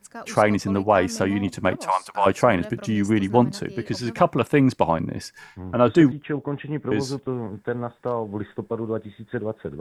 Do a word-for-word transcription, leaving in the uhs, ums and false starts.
trainers in the way, so you need to make time to buy trainers. But do you really want to? Because there's a couple of things behind this. And I do...